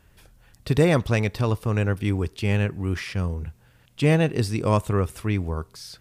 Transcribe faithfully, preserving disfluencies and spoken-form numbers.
Today I'm playing a telephone interview with Janet Ruchon. Janet is the author of three works: